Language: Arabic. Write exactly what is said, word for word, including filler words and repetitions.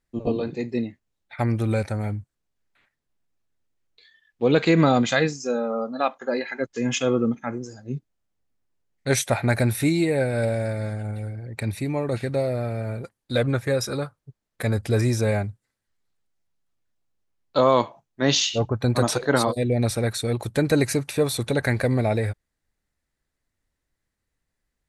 والله انت ايه الدنيا؟ الحمد لله تمام. بقول لك ايه، ما مش عايز آه، نلعب كده اي حاجه تانية شويه بدل ما احنا قاعدين زهقانين. قشطة، احنا كان في آه، كان في مرة كده لعبنا فيها أسئلة، كانت لذيذة يعني. اه لو ماشي، كنت انت انا تسألني فاكرها. سؤال وانا أسألك سؤال، كنت انت اللي كسبت فيها، بس قلت لك هنكمل عليها.